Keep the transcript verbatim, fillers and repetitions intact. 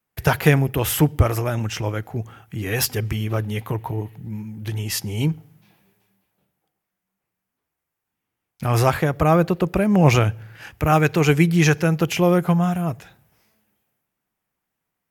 k takémuto super zlému človeku jesť a bývať niekoľko dní s ním. Ale Zachea práve toto premôže. Práve to, že vidí, že tento človek ho má rád.